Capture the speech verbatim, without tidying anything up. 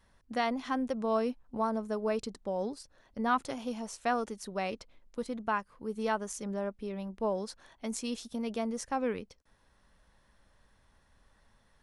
Then hand the boy one of the weighted balls, and after he has felt its weight, put it back with the other similar appearing balls and see if he can again discover it.